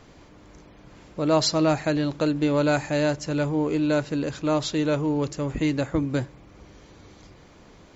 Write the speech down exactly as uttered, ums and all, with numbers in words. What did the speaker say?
ولا صلاح للقلب ولا حياة له إلا في الإخلاص له وتوحيد حبه.